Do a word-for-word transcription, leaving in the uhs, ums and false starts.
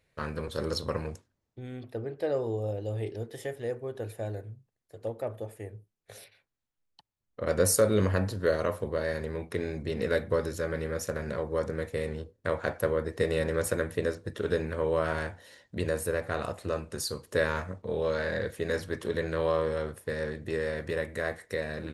عند مثلث برمودا. امم طب انت لو لو هي... لو انت شايف الاي بورتال فعلا، تتوقع بتروح فين؟ وده السؤال اللي محدش بيعرفه بقى، يعني ممكن بينقلك بعد زمني مثلا أو بعد مكاني أو حتى بعد تاني. يعني مثلا في ناس بتقول إن هو بينزلك على أطلانتس وبتاع، وفي ناس بتقول إن هو في بي- بيرجعك